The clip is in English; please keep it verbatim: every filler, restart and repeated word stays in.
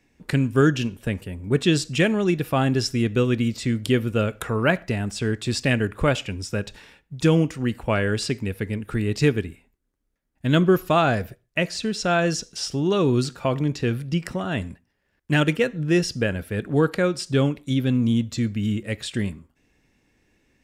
Convergent thinking, which is generally defined as the ability to give the correct answer to standard questions that don't require significant creativity. And number five, exercise slows cognitive decline. Now, to get this benefit, workouts don't even need to be extreme.